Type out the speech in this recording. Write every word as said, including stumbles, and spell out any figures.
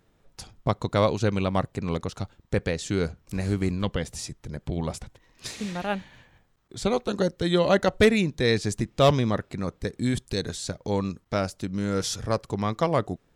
Pakko käydä useimmilla markkinoilla, koska Pepe syö ne hyvin nopeasti sitten ne puulastat. Ymmärrän. Sanotaanko, että jo aika perinteisesti tammimarkkinoiden yhteydessä on päästy myös ratkomaan kalakukkia